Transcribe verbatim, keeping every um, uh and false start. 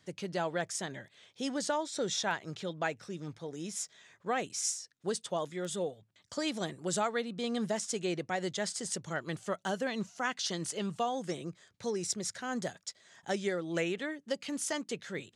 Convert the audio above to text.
the Cadell Rec Center. He was also shot and killed by Cleveland police. Rice was twelve years old. Cleveland was already being investigated by the Justice Department for other infractions involving police misconduct. A year later, the consent decree.